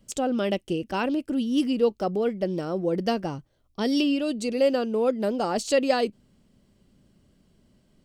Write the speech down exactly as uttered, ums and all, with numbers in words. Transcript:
Install ಮಾಡಕ್ಕೆ ಕಾರ್ಮಿಕ್ರು ಈಗ ಇರೋ ಕಬೋರ್ಡ್-ಅನ್ನ ಒಡ್ದಾಗ ಅಲ್ಲಿ ಇರೋ ಜಿರಳೆನ ನೋಡ್ ನಂಗ್ ಆಶ್ಚರ್ಯ ಆಯ್ತು.